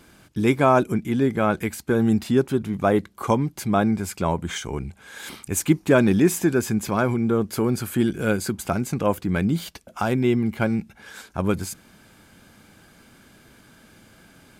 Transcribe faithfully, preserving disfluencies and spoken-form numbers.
legal und illegal experimentiert wird, wie weit kommt man, das glaube ich schon. Es gibt ja eine Liste, da sind zweihundert so und so viel äh, Substanzen drauf, die man nicht einnehmen kann, aber das